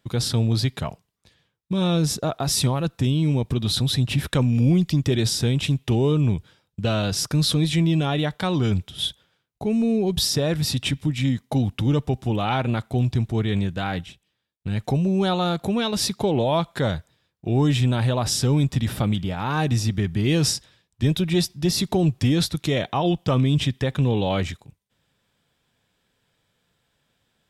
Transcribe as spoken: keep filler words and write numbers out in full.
educação musical. Mas a, a senhora tem uma produção científica muito interessante em torno das canções de ninar e acalantos. Como observa esse tipo de cultura popular na contemporaneidade? Né? Como ela, como ela se coloca hoje na relação entre familiares e bebês dentro de, desse contexto que é altamente tecnológico?